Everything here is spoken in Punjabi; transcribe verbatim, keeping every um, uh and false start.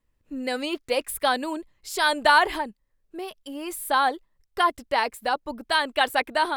ਨਵੇਂ ਟੈਕਸ ਕਾਨੂੰਨ ਸ਼ਾਨਦਾਰ ਹਨ! ਮੈਂ ਇਸ ਸਾਲ ਘੱਟ ਟੈਕਸ ਦਾ ਭੁਗਤਾਨ ਕਰ ਸਕਦਾ ਹਾਂ!